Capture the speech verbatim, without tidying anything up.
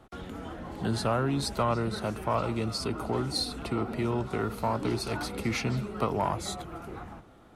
Nazari's daughters had fought against the courts to appeal their father's execution, but lost.